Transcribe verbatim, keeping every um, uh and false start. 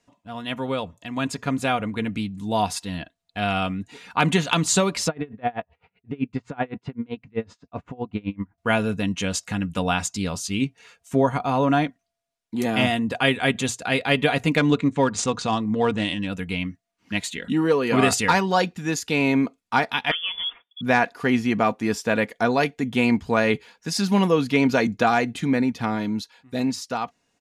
Well, I never will. And once it comes out, I'm going to be lost in it. Um, I'm just, I'm so excited that they decided to make this a full game rather than just kind of the last D L C for Hollow Knight. Yeah. And I, I just, I, I, I think I'm looking forward to Silksong more than any other game next year. You really are. Or this year. I liked this game. I, I, I that crazy about the aesthetic. I like the gameplay. This is one of those games I died too many times, then stopped